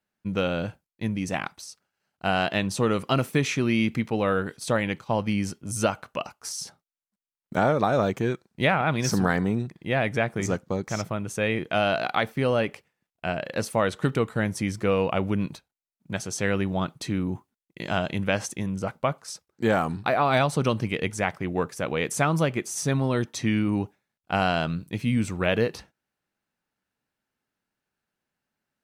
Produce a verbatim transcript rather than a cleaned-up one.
the in these apps. Uh, and sort of unofficially, people are starting to call these Zuck Bucks. I, I like it. Yeah, I mean, it's some rhyming. Yeah, exactly. Zuck Bucks. Kind of fun to say. Uh, I feel like uh, as far as cryptocurrencies go, I wouldn't necessarily want to uh, invest in Zuck Bucks. Yeah. I, I also don't think it exactly works that way. It sounds like it's similar to um, if you use Reddit.